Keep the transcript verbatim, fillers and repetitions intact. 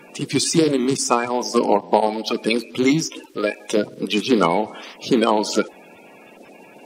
If you see any missiles or bombs or things, please let uh, Gigi know. He knows